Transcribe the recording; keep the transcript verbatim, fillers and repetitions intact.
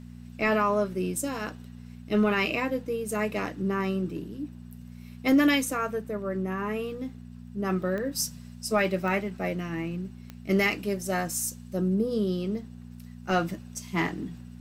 add all of these up, and when I added these I got ninety, and then I saw that there were nine numbers, so I divided by nine, and that gives us the mean of ten.